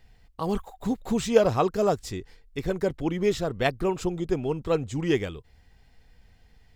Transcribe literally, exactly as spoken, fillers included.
আমার খুব খুশি আর হালকা লাগছে, এখানকার পরিবেশ আর ব্যাকগ্রাউন্ড সঙ্গীতে মনপ্রাণ জুড়িয়ে গেল।